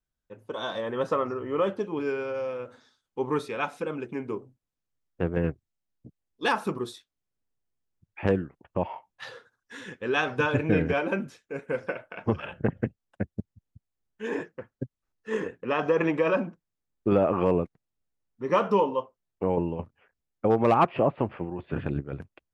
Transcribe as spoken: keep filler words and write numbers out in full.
الفرقه يعني مثلا يونايتد و... وبروسيا، لعب في فرقه من الاثنين دول. تمام. لعب في بروسيا. حلو صح. اللاعب ده ايرلينج هالاند. اللاعب ده ايرلينج هالاند. لا غلط. بجد والله. والله هو ما لعبش اصلا في بروسيا، خلي بالك.